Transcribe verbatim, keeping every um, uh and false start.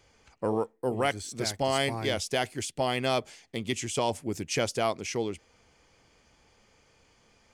er- erect the spine. the spine. Yeah, stack your spine up and get yourself with the chest out and the shoulders